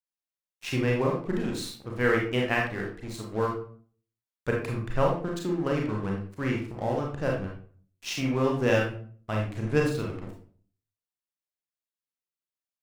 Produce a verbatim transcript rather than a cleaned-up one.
She may well produce a very inaccurate piece of work, but compel her to labor when free from all impediment. She will then, I am convinced of it,